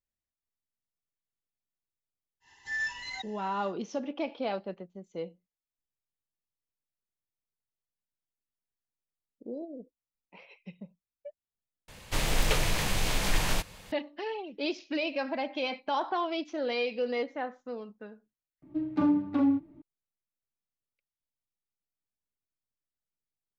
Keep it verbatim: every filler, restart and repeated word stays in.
Uau! E sobre o que é que é o teu T C C? Uh. Explica para quem é totalmente leigo nesse assunto.